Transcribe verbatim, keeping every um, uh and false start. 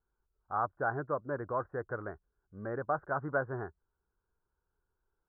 آپ چاہیں تو اپنے ریکارڈ چیک کر لیں، میرے پاس کافی پیسے ہیں۔